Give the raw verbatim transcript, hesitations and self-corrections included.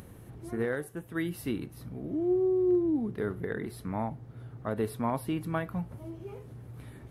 So there's the three seeds. Ooh, they're very small. Are they small seeds, Michael?